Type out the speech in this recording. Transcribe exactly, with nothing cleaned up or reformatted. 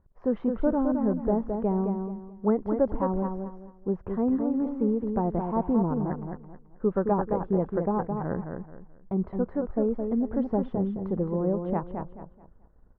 So she put on her best gown, went to the palace, was kindly received by the happy monarch, who forgot that he had forgotten her, and took her place in the procession to the royal chapel.